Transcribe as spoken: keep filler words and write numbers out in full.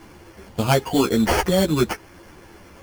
The High Court instead was